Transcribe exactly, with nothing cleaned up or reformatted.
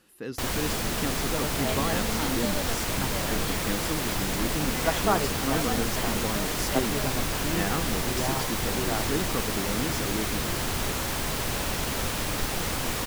As the first council property buyout scheme, the council has been working with the homeowners on buying the scheme. Now, more than sixty property owners are working